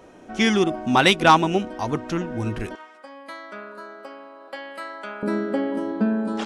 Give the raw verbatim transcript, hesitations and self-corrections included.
கீழூர் மலை கிராமமும் அவற்றுள் ஒன்று.